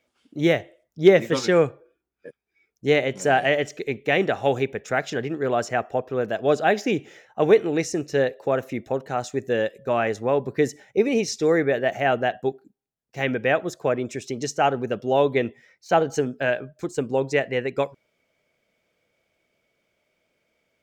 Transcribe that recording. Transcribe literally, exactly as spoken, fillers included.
Yeah, yeah, you for sure. Yeah, it's uh, it's it gained a whole heap of traction. I didn't realize how popular that was. I actually I went and listened to quite a few podcasts with the guy as well, because even his story about that, how that book came about, was quite interesting. Just started with a blog and started some uh, put some blogs out there that got